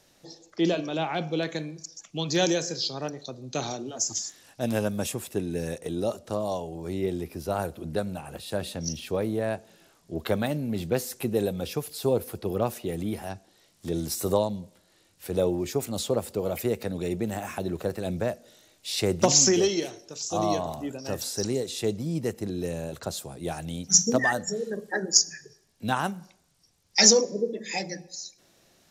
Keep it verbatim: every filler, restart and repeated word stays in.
إلى الملاعب، ولكن مونديال ياسر الشهراني قد انتهى للأسف. أنا لما شفت اللقطة وهي اللي ظهرت قدامنا على الشاشة من شوية، وكمان مش بس كده، لما شفت صور فوتوغرافيا ليها للاصطدام، فلو شفنا صورة فوتوغرافية كانوا جايبينها أحد الوكالات الأنباء شديدة تفصيلية تفصيلية آه تحديدا تفصيلية شديدة القسوة يعني. طبعا نعم عايز أقول لحضرتك حاجة،